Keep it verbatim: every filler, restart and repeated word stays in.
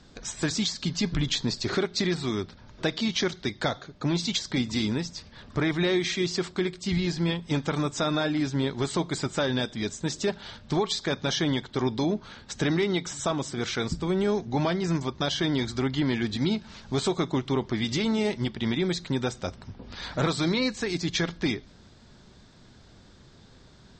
Социалистический тип личности характеризует такие черты, как коммунистическая идейность, проявляющаяся в коллективизме, интернационализме, высокой социальной ответственности, творческое отношение к труду, стремление к самосовершенствованию, гуманизм в отношениях с другими людьми, высокая культура поведения, непримиримость к недостаткам. Разумеется, эти черты